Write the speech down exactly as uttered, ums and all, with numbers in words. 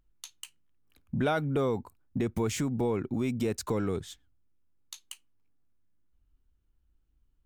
Black dog dey pursue ball wey get colours.